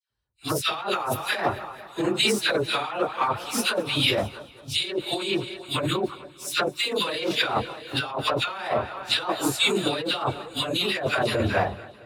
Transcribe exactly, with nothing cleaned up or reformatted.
मसाल आखदा है उंदी सरकार आखी सकदी है जे कोई मनुख सत्तर ब'रें शा लापता है जां उसी मोए दा मन्नी लैता जंदा है।